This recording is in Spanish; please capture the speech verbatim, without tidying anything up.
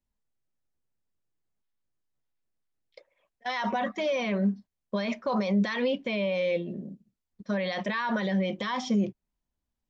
No, y aparte, podés comentar, viste, el- sobre la trama, los detalles,